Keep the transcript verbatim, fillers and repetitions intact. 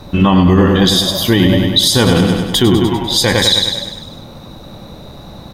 Number is three seven two six.